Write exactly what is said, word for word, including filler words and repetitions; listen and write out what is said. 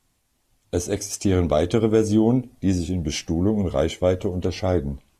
Es existieren weitere Versionen, die sich in Bestuhlung und Reichweite unterscheiden.